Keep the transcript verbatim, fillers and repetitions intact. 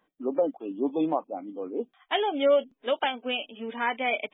လုပ်ပိုင်ခွင့်ရုပ်သိမ်းမှပြန်ပြီးတော့လေအဲ့လိုမျိုးလုပ်ပိုင်ခွင့်ယူထားတဲ့အ